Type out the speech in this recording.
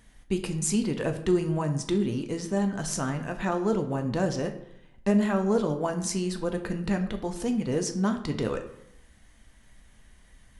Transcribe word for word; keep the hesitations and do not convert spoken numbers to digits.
Be conceited of doing one's duty is then a sign of how little one does it, and how little one sees what a contemptible thing it is not to do it.